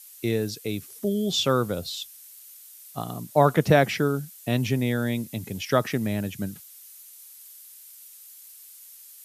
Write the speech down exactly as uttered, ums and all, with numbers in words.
is a full service um, architecture, engineering, and construction management